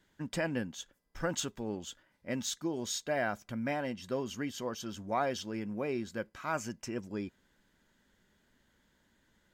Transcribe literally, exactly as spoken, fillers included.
superintendents, principals, and school staff to manage those resources wisely in ways that positively